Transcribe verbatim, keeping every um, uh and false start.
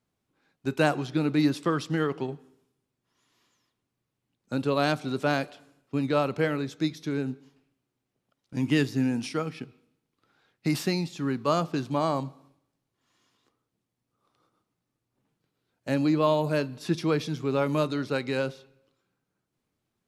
that that was going to be his first miracle until after the fact, when God apparently speaks to him and gives him instruction. He seems to rebuff his mom. And we've all had situations with our mothers, I guess,